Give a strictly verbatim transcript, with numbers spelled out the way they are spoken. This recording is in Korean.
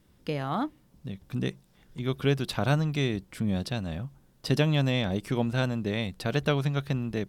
볼게요. 네, 근데 이거 그래도 잘하는 게 중요하지 않아요? 재작년에 아이큐 검사하는데 잘했다고 생각했는데